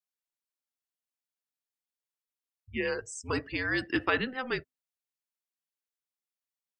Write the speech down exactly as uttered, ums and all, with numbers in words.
Yes, my parent if I didn't have my